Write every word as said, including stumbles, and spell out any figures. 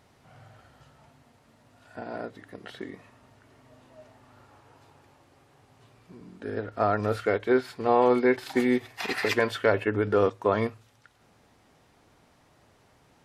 As you can see, there are no scratches. Now let's see if I can scratch it with the coin.